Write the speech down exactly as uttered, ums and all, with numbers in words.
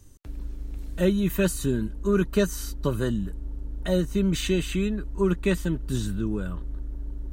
Ay ifassen ur kkat s ṭṭbel, a timcacin ur kkatemt zzedwa.